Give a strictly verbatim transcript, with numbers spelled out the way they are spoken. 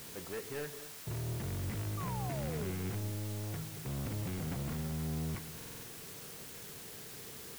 the grit here.